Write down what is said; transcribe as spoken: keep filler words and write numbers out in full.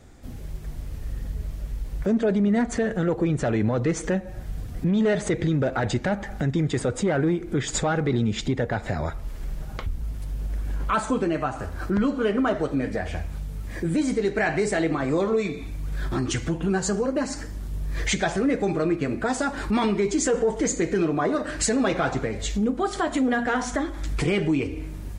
Într-o dimineață, în locuința lui modestă, Miller se plimbă agitat, în timp ce soția lui își soarbe liniștită cafeaua. Ascultă, nevastă, lucrurile nu mai pot merge așa. Vizitele prea dese ale maiorului, a început lumea să vorbească. Și ca să nu ne compromitem casa, m-am decis să-l poftesc pe tânărul maior să nu mai calce pe aici. Nu poți face una ca asta? Trebuie.